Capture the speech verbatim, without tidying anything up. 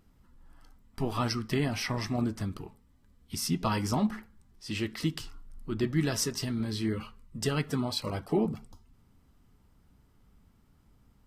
pour rajouter un changement de tempo. Ici, par exemple, si je clique au début de la septième mesure directement sur la courbe,